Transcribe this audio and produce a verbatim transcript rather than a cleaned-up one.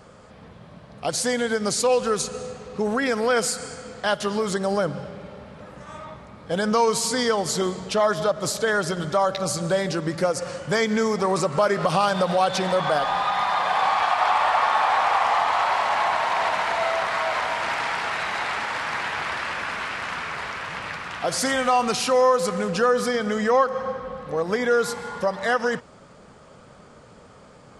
I've seen it in the soldiers who re-enlist after losing a limb, and in those SEALs who charged up the stairs into darkness and danger because they knew there was a buddy behind them watching their back. I've seen it on the shores of New Jersey and New York, where leaders from every